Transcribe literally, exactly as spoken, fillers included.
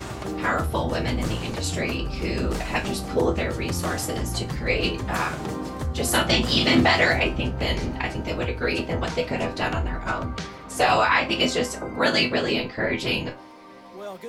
powerful women in the industry who have just pooled their resources to create um, just something even better, I think, than I think they would agree than what they could have done on their own. So I think it's just really, really encouraging.